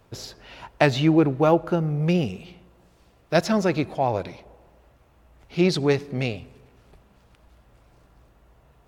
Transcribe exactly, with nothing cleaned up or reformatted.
as you would welcome me. That sounds like equality. He's with me.